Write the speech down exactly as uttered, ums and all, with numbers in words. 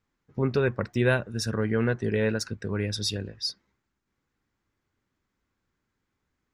Como punto de partida, desarrolló una teoría de las categorías sociales.